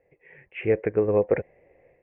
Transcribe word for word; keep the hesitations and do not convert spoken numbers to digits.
Чья-то голова